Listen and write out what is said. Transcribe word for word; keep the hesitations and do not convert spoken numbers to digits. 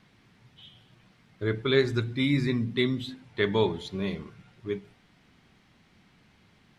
Replace the T's in Tim Tebow's name with